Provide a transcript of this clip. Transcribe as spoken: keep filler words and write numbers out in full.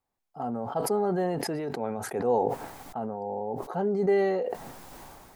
あの、発音は全然通じると思いますけど、あの、漢字で